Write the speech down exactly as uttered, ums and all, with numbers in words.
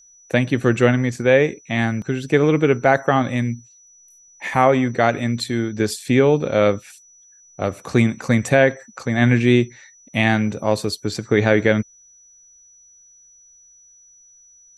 Thank you for joining me today. And could you just get a little bit of background in how you got into this field of of clean clean tech, clean energy, and also specifically how you got into